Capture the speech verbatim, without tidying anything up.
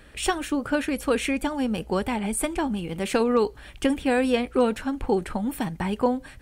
上述课税措施将为美国带来三兆美元的收入。整体而言，若川普重返白宫，